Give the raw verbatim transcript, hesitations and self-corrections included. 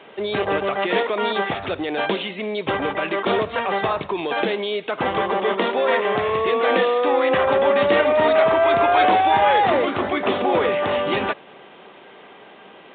Taky reklamní, zlevněné zboží zimní, vodno, velikonoce a svátku moc není, tak kupuj, kupuj, kupuj, jen tak nestůj, nakupuj, jen tvůj, tak kupuj, kupuj, kupuj, kupuj, kupuj, kupuj, jen tak